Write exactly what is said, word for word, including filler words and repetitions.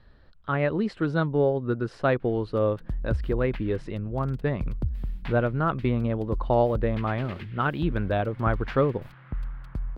I at least resemble the disciples of Aesculapius in one thing, that of not being able to call a day my own, not even that of my betrothal.